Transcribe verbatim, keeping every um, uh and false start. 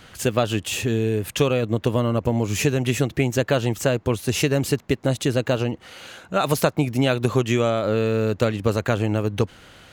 Chcę ważyć. Wczoraj odnotowano na Pomorzu siedemdziesiąt pięć zakażeń, w całej Polsce siedemset piętnaście zakażeń, a w ostatnich dniach dochodziła ta liczba zakażeń nawet do